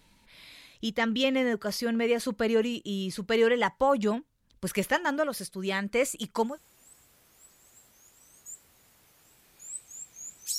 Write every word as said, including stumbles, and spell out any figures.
Y también en educación media superior y, y superior el apoyo pues que están dando a los estudiantes y cómo